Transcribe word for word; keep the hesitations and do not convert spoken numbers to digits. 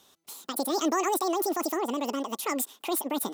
Right, today, and born on this day in nineteen forty-four as a member of the band The Troggs, Chris Britton.